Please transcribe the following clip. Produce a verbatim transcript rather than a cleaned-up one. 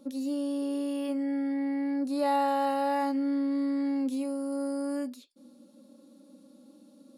Yin Yang Yug